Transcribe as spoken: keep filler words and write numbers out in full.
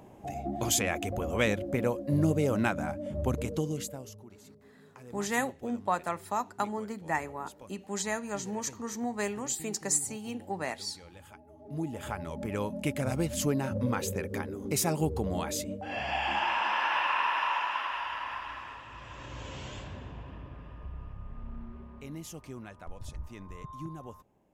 O sea que puedo ver, però no veo nada, porque todo está oscurísimo. Poseu un pot al foc amb un dit d'aigua i poseu-hi els musclos movent-los fins que siguin oberts. Muy lejano, pero que cada vez suena más cercano. Es algo como así. En eso que un altavoz se enciende y una voz...